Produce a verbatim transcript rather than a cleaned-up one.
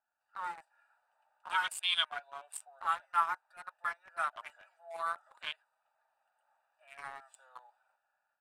I haven't seen of my love for it. I'm not going to bring it up okay. anymore. Okay. And so,